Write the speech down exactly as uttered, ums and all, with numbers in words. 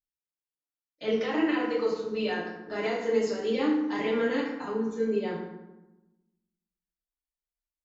Elkarren arteko zubiak garatzen ez badira, harremanak ahultzen dira.